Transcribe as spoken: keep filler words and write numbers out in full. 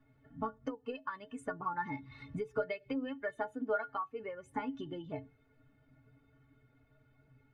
भक्तों के आने की संभावना है, जिसको देखते हुए प्रशासन द्वारा काफी व्यवस्थाएं की गई है।